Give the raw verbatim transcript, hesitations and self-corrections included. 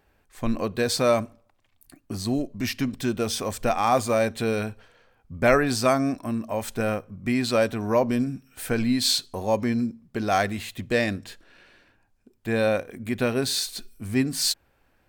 von Odessa so bestimmte, dass auf der A-Seite Barry sang und auf der B-Seite Robin, verließ Robin beleidigt die Band. Der Gitarrist Vince